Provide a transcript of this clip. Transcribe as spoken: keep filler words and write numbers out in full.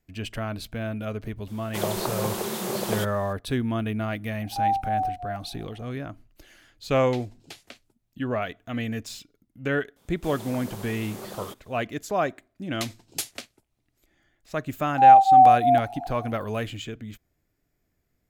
You're just trying to spend other people's money. Also, there are two Monday night games, Saints, Panthers, Browns, Steelers. Oh, yeah. So you're right. I mean, it's there. People are going to be hurt. Like, it's like, you know, it's like you find out somebody, you know, I keep talking about relationship. You